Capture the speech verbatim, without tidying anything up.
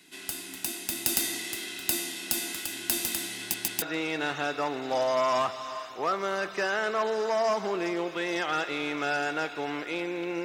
الذين هدى الله وما كان الله ليضيع إيمانكم إن